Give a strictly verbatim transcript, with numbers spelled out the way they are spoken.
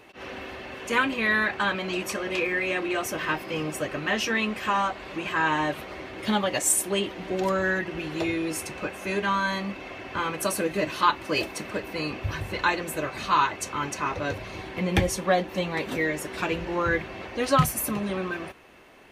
Down here um, in the utility area, we also have things like a measuring cup. We have kind of like a slate board we use to put food on. Um, it's also a good hot plate to put thing, the items that are hot on top of. And then this red thing right here is a cutting board. There's also some aluminum